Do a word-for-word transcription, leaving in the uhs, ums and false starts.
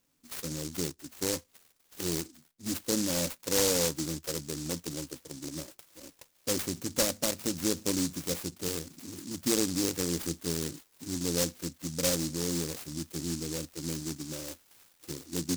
energetico, e visto il nostro diventerebbe molto molto problematico. Poi c'è tutta la parte geopolitica, siete, mi tiro indietro che siete mille volte più bravi voi, lo seguite mille volte meglio di me, che le